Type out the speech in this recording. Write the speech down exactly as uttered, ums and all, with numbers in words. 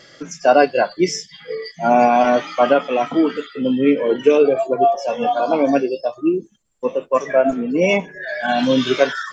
secara gratis uh, pada pelaku untuk menemui ojol dan sebagainya, karena memang diketahui foto korban ini uh, memberikan